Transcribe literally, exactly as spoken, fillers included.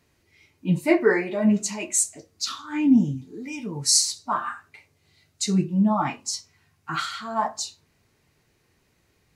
In February, it only takes a tiny little spark to ignite a heart